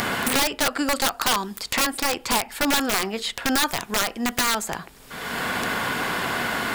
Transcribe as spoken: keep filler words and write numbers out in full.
slate dot google dot com to translate text from one language to another right in the browser.